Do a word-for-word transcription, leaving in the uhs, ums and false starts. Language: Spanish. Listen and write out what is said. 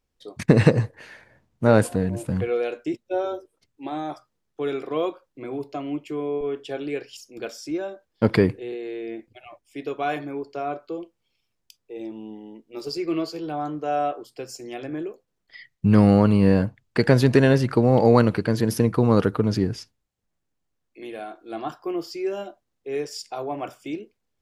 Eso. No, está bien, está Pero, bien. pero de artistas, más por el rock, me gusta mucho Charly Gar- García. Ok. Eh, bueno, Fito Páez me gusta harto. Em, no sé si conoces la banda Usted Señálemelo. No, ni idea. ¿Qué canción tienen así como, o bueno, qué canciones tienen como más reconocidas? Mira, la más conocida es Agua Marfil,